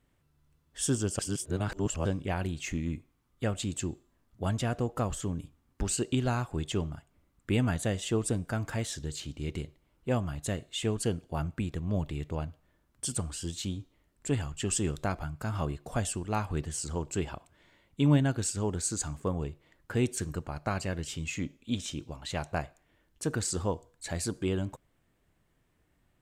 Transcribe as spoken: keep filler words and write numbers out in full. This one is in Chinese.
试着找直的那多出生压力区域。要记住，玩家都告诉你，不是一拉回就买，别买在修正刚开始的起跌点，要买在修正完毕的末跌端。这种时机最好就是有大盘刚好也快速拉回的时候最好，因为那个时候的市场氛围可以整个把大家的情绪一起往下带，这个时候才是别人